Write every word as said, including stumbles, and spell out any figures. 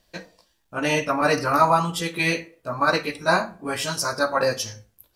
અને તમારે જણાવવાનું છે કે તમારે કેટલા ક્વેશ્ચન સાચા પડ્યા છે.